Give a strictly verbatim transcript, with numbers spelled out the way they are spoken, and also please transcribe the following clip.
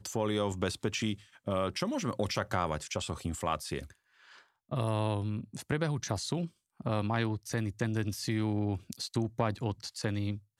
portfólio v bezpečí. Čo môžeme očakávať v časoch inflácie? V priebehu času majú ceny tendenciu stúpať od ceny